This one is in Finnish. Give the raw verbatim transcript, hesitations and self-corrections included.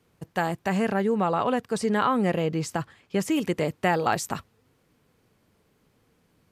että, että Herra Jumala, oletko sinä Angeredista ja silti teet tällaista?